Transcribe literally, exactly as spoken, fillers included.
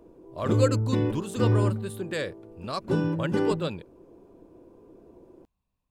అడుగడుక్కు దురుసుగా ప్రవర్తిస్తుంటే నాకు మండిపోతోంది.